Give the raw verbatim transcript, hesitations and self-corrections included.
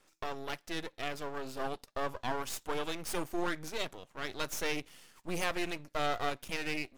elected as a result of our spoiling. So, for example, right, let's say we have an, uh, a candidate